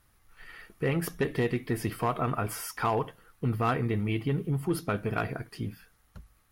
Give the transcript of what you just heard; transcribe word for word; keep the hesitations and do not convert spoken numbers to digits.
Banks betätigte sich fortan als Scout und war in den Medien im Fußballbereich aktiv.